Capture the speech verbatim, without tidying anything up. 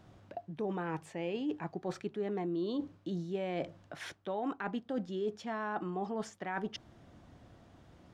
domácej, akú poskytujeme my, je v tom, aby to dieťa mohlo stráviť